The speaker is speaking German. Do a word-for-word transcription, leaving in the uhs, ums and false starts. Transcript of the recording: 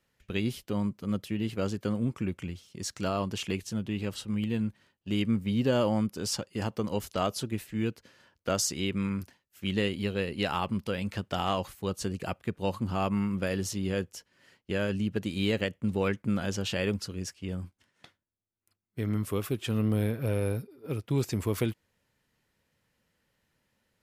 spricht und natürlich war sie dann unglücklich, ist klar. Und das schlägt sie natürlich aufs Familienleben wider und es hat dann oft dazu geführt, dass eben viele ihre, ihr Abenteuer in Katar auch vorzeitig abgebrochen haben, weil sie halt ja lieber die Ehe retten wollten, als eine Scheidung zu riskieren. Wir haben im Vorfeld schon einmal, äh, oder du hast im Vorfeld